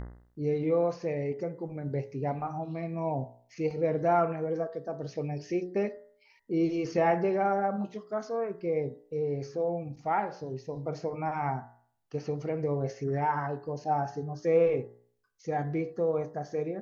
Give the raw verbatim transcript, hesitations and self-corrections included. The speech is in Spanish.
y ellos se dedican como a investigar más o menos si es verdad o no es verdad que esta persona existe. Y se han llegado a muchos casos de que eh, son falsos y son personas que sufren de obesidad y cosas así. No sé si han visto esta serie.